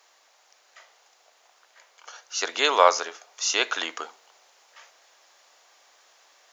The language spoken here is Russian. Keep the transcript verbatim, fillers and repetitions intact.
сергей лазарев все клипы